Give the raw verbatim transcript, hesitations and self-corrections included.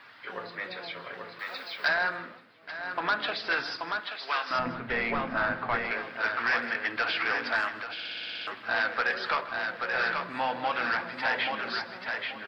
What is Manchester like? What is Manchester like? Um, um, well, Manchester's well, Manchester's well known for being well uh, quite a, a grim industrial town, uh, but it's got uh, but it's got more modern reputation. More modern reputation.